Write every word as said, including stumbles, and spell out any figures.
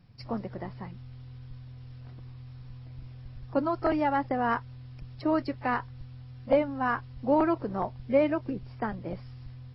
打ち込んでください。このお問い合わせは長寿課電話 ごーろくのゼロろくいちさんです。